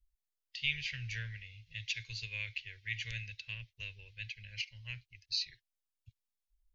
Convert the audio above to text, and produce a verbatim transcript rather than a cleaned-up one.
Teams from Germany and Czechoslovakia rejoined the top level of international hockey this year.